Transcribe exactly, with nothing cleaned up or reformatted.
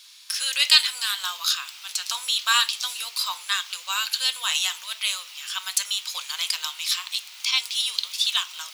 คือด้วยการทำงานเราอะค่ะมันจะต้องมีบ้างที่ต้องยกของหนักหรือว่าเคลื่อนไหวอย่างรวดเร็วอย่างเงี้ยค่ะมันจะมีผลอะไรกับเราไหมคะไอ้แท่งที่อยู่ตรงที่หลังเรา